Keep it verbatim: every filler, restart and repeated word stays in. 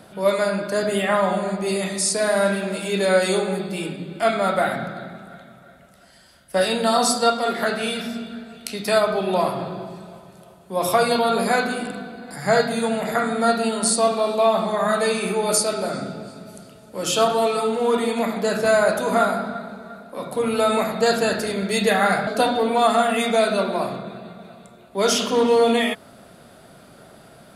ومن تبعهم بإحسان إلى يوم الدين. أما بعد، فإن أصدق الحديث كتاب الله، وخير الهدي هدي محمد صلى الله عليه وسلم، وشر الأمور محدثاتها، وكل محدثة بدعة. اتقوا الله عباد الله واشكروا نعمة